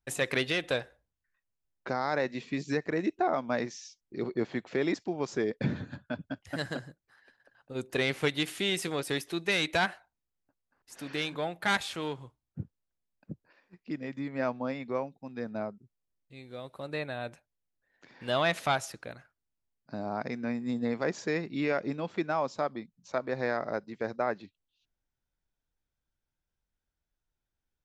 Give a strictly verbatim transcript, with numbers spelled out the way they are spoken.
Você acredita? Cara, é difícil de acreditar, mas eu, eu fico feliz por você. O trem foi difícil, moço. Eu estudei, tá? Estudei igual um cachorro, Que nem de minha mãe, igual um condenado. igual um condenado. Não é fácil, cara. Ah, e nem, e nem vai ser. E, a- e no final, sabe? Sabe a, rea- a de verdade?